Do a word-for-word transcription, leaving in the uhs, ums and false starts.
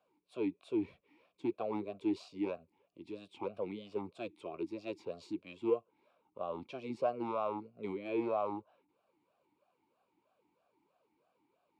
最最最东岸跟最西岸，也就是传统意义上最左的这些城市，比如说呃旧金山啊、纽约啊、